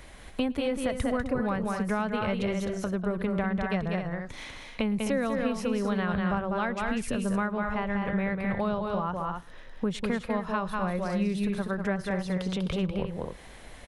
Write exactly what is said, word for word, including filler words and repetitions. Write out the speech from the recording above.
Anthea set to work at once to draw the edges of the broken darn together, and Cyril hastily went out and bought a large piece of the marble-patterned American oilcloth, which careful housewives use to cover dressers and kitchen tables.